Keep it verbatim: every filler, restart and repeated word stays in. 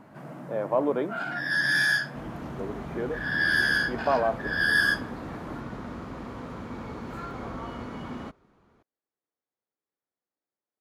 É, Valorant, jogo de tiro, e Palácio.